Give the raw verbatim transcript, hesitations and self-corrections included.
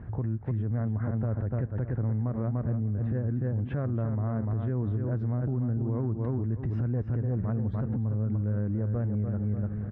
كل في جميع المحطات أكدت أكثر من مرة أني متفائل، وإن شاء الله مع تجاوز الأزمة تكون الوعود والاتصالات كذلك مع المستثمر الياباني